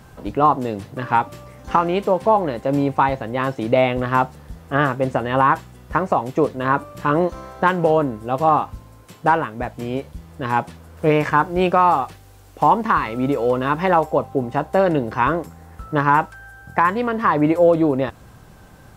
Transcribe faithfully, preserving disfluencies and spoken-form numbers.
อีกรอบหนึ่งนะครับคราวนี้ตัวกล้องเนี่ยจะมีไฟสัญญาณสีแดงนะครับอ่าเป็นสัญลักษณ์ทั้งสองจุดนะครับทั้งด้านบนแล้วก็ด้านหลังแบบนี้นะครับโอเคครับนี่ก็พร้อมถ่ายวิดีโอนะครับให้เรากดปุ่มชัตเตอร์หนึ่งครั้งนะครับการที่มันถ่ายวิดีโออยู่เนี่ย